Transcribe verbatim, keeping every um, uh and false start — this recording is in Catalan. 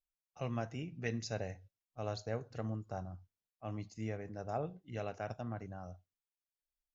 Al matí, vent serè; a les deu, tramuntana; al migdia, vent de dalt, i a la tarda, marinada.